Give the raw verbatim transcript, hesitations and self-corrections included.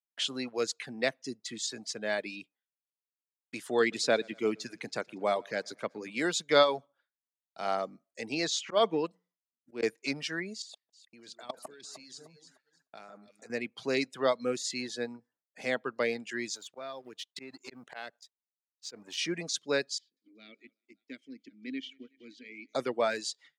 actually was connected to Cincinnati before he decided to go to the Kentucky Wildcats a couple of years ago. Um, and he has struggled with injuries. He was out for a season. Um, and then he played throughout most season, hampered by injuries as well, which did impact some of the shooting splits. It, it definitely diminished what was a otherwise